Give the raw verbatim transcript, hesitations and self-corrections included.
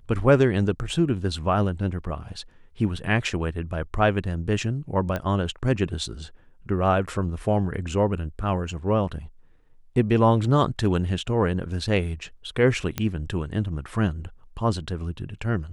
But whether in the pursuit of this violent enterprise he was actuated by private ambition or by honest prejudices derived from the former exorbitant powers of royalty, it belongs not to an historian of his age, scarcely even to an intimate friend, positively to determine.